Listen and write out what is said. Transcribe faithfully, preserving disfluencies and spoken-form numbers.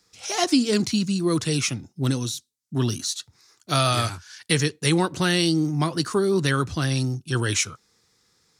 heavy M T V rotation when it was released. Uh, yeah. If it, they weren't playing Motley Crue, they were playing Erasure.